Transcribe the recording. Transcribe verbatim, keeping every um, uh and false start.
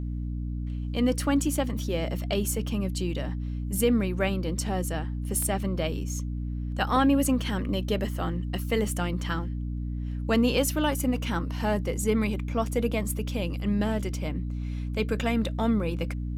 In the twenty-seventh year of Asa king of Judah, Zimri reigned in Tirzah for seven days. The army was encamped near Gibbethon, a Philistine town. When the Israelites in the camp heard that Zimri had plotted against the king and murdered him, they proclaimed Omri the